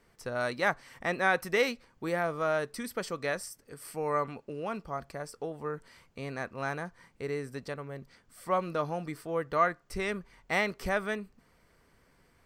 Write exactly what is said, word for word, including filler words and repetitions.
Uh, yeah, and uh, today we have uh, two special guests from one podcast over in Atlanta. It is the gentleman from the Home Before Dark, Tim and Kevin.